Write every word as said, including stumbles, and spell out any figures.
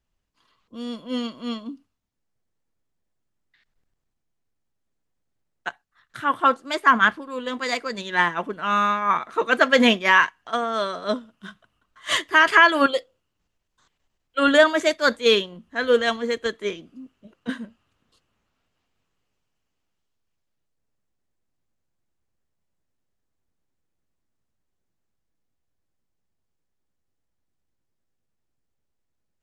อืมอืมอืมเขาเขาไม่สามารถพูดรู้เรื่องไปได้กว่านี้แล้วคุณอ้อเขาก็จะเป็นอย่างเงี้ยเออถ้าถ้ารู้เรื่องรู้เรื่องไม่ใช่ตัวจริงถ้ารู้เรื่องไม่ใช่ตัวจริง